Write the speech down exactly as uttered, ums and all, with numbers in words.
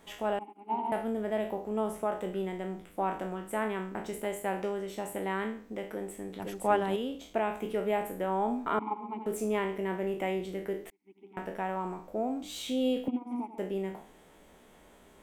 școală. Având în vedere că o cunosc foarte bine de foarte mulți ani, am, acesta este al douăzeci și șaselea an de când sunt la școală aici. Practic e o viață de om. Am avut mai puțini ani când am venit aici decât pe care o am acum și cunosc foarte bine